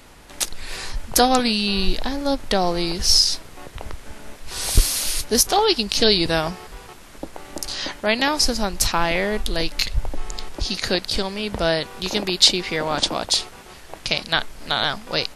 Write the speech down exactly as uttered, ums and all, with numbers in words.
Dolly! I love dollies. This dolly can kill you, though. Right now, since I'm tired, like, he could kill me, but you can be cheap here. Watch, watch. Okay, not, not now. Wait.